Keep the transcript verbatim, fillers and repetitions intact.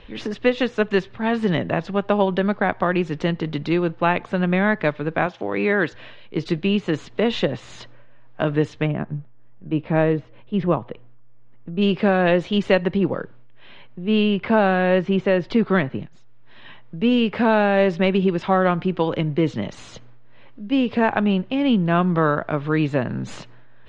You're suspicious of this president. That's what the whole Democrat Party's attempted to do with blacks in America for the past four years, is to be suspicious of this man because he's wealthy, because he said the P word, because he says two Corinthians, because maybe he was hard on people in business, because, I mean, any number of reasons